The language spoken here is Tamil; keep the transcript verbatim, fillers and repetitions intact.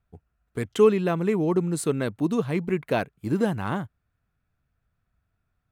பெட்ரோல் இல்லாமலே ஓடும்னு சொன்ன புது ஹைபிரிட் கார் இதுதானா?